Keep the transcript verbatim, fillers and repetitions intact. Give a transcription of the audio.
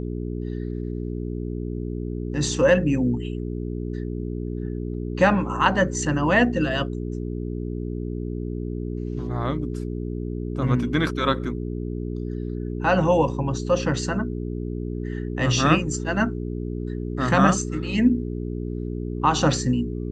السؤال بيقول: كم عدد سنوات العقد؟ عقد. طب ما مم. تديني اختيارات كده. هل هو خمستاشر سنة، اها. عشرين سنة، خمس اها. سنين، عشر سنين؟